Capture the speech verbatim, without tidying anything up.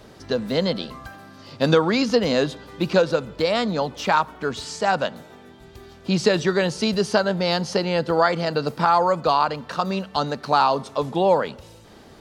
divinity. And the reason is because of Daniel chapter seven. He says, you're going to see the Son of Man sitting at the right hand of the power of God and coming on the clouds of glory.